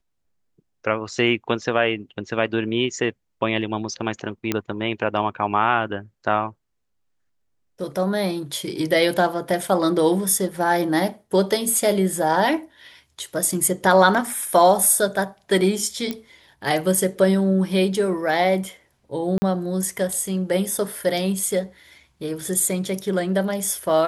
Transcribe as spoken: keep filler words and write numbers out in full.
Pra você, quando você vai, quando você vai dormir, você põe ali uma música mais tranquila também pra dar uma acalmada, tal. Totalmente. E daí eu tava até falando, ou você vai, né, potencializar, tipo assim, você tá lá na fossa, tá triste, aí você põe um Radiohead ou uma música assim, bem sofrência, e aí você sente aquilo ainda mais forte.